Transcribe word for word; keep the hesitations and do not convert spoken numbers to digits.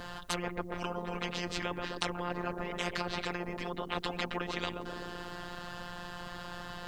আমি একটা পুরনো দুর্গে গিয়েছিলাম আর মাঝরাতে একা সেখানে রীতিমতো আতঙ্কে পড়েছিলাম।